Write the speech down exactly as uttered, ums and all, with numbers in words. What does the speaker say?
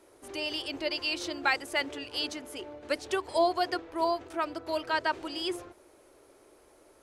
Daily interrogation by the central agency, which took over the probe from the Kolkata police,